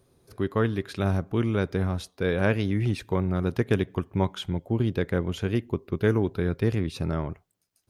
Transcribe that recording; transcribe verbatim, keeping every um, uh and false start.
Kui kalliks läheb õlletehaste äri ühiskonnale tegelikult maksma kuritegevuse, rikutud elude ja tervise näol?